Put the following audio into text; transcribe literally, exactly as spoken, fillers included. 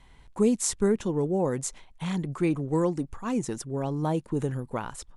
Great spiritual rewards and great worldly prizes were alike within her grasp.